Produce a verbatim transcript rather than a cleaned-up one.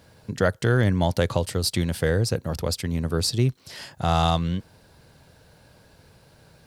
director in multicultural student affairs at Northwestern University. Um,